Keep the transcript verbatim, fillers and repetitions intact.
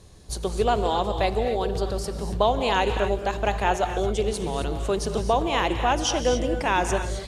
O setor Vila Nova pega um ônibus até o setor balneário para voltar para casa onde eles moram. Foi no setor balneário, quase chegando em casa,